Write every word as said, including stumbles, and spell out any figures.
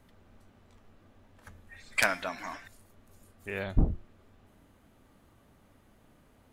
Kind of dumb, huh? Yeah.